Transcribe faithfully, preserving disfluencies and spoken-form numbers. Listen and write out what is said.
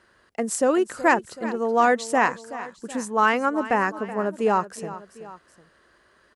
And so he crept into the large sack, which was lying on the back of one of the oxen.